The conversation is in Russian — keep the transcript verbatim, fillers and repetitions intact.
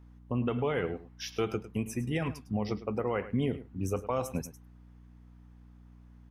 Он добавил, что этот инцидент может подорвать мир, безопасность